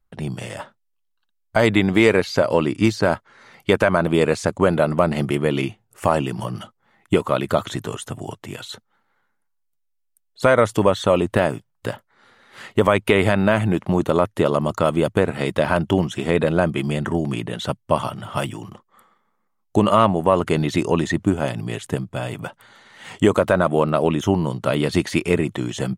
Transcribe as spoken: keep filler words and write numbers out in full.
nimeä. Äidin vieressä oli isä ja tämän vieressä Gwendan vanhempi veli Philemon, joka oli kaksitoistavuotias. Sairastuvassa oli täyttä, ja vaikkei hän nähnyt muita lattialla makaavia perheitä, hän tunsi heidän lämpimien ruumiidensa pahan hajun. Kun aamu valkenisi, olisi pyhäinmiesten päivä, joka tänä vuonna oli sunnuntai ja siksi erityisen